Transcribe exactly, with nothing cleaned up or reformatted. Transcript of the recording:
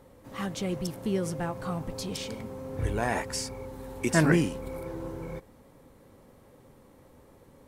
How J B feels about competition. Relax. It's Henry. me.